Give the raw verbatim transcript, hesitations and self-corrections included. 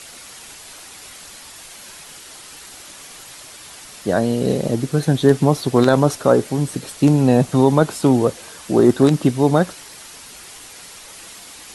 يعني اديك مثلا شايف مصر كلها ماسكه ايفون ستاشر برو ماكس و و عشرين برو ماكس.